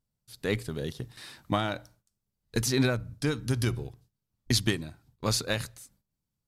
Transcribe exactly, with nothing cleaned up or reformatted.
vertekent een beetje. Maar het is inderdaad de, de dubbel. Is binnen. Was echt